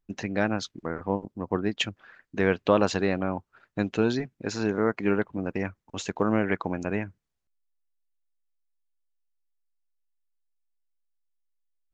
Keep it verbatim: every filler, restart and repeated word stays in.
entren ganas, mejor, mejor dicho, de ver toda la serie de nuevo. Entonces, sí, esa sería la que yo le recomendaría. ¿Usted cuál me recomendaría?